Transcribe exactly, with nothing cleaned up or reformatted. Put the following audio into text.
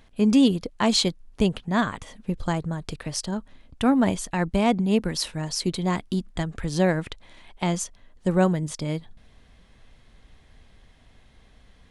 "Indeed, I should think not," replied Monte Cristo. "Dormice are bad neighbors for us who do not eat them preserved, as the Romans did."